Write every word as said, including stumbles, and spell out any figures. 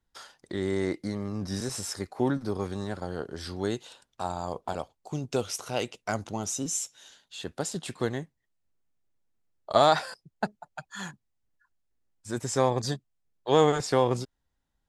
Et il me disait ce serait cool de revenir euh, jouer à alors Counter-Strike un point six. Je sais pas si tu connais. Ah, c'était sur ordi. Ouais, ouais, sur ordi.